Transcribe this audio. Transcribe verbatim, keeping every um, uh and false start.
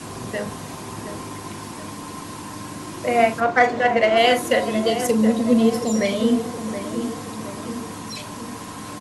Então, é, aquela parte da Grécia, a gente deve ser muito bonito também.